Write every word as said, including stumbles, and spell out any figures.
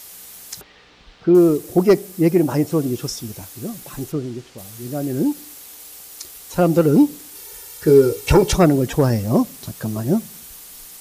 그 고객 얘기를 많이 들어주는 게 좋습니다. 그죠? 많이 들어주는 게 좋아요. 왜냐하면은 사람들은 그 경청하는 걸 좋아해요. 잠깐만요.